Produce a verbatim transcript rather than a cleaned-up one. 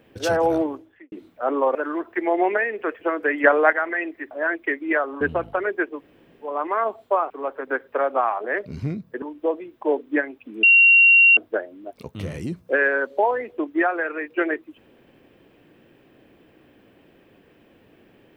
Eh, sì. Allora, nell'ultimo momento ci sono degli allagamenti e anche via esattamente su la Malfa, sulla sede stradale, mm-hmm. e Ludovico Bianchini. Ok. Eh, poi su viale Regione Sicilia.